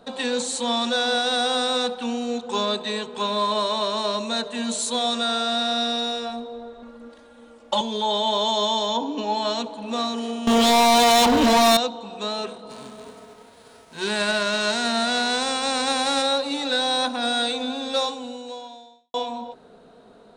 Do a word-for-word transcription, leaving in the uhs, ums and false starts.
الصلاة قد قامت الصلاة الله أكبر الله أكبر لا إله إلا الله